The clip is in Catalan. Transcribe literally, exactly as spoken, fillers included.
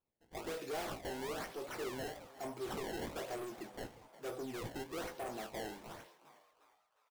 Aquest gas també es pot fer net amb processos catalítics de combustibles farmacèutics.